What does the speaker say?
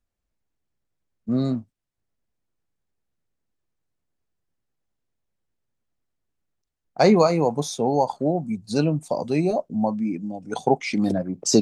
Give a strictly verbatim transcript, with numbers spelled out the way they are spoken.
امم. ايوه ايوه، بص هو اخوه بيتظلم في قضيه وما بي... ما بيخرجش منها،